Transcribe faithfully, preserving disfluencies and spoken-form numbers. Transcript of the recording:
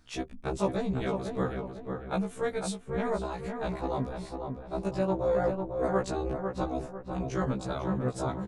Ship Pennsylvania was burned, and the frigates Merrimac and Columbus, and the Delaware, Bremerton, Plymouth, and Germantown were sunk.